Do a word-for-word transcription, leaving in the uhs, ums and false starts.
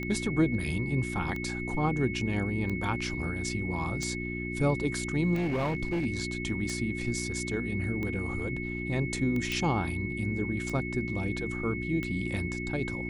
Mister Bridmain, in fact, quadragenarian bachelor as he was, felt extremely well pleased to receive his sister in her widowhood and to shine in the reflected light of her beauty and title.